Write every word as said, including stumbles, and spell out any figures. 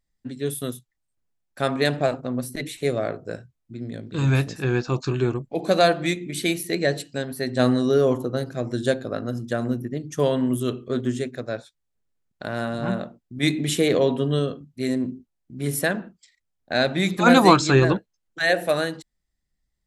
Biliyorsunuz Kambriyen patlaması diye bir şey vardı. Bilmiyorum bilir Evet, misiniz? evet hatırlıyorum. O kadar büyük bir şeyse gerçekten mesela canlılığı ortadan kaldıracak kadar, nasıl canlı dediğim, çoğunumuzu öldürecek kadar Hı? eee, büyük bir şey olduğunu diyelim bilsem, eee, büyük ihtimal Öyle varsayalım. zenginler uzaya falan